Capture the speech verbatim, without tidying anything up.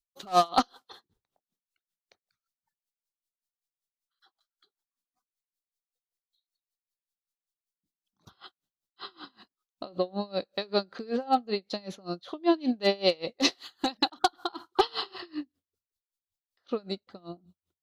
아, 너무 약간 그 사람들 입장에서는 초면인데 그러니까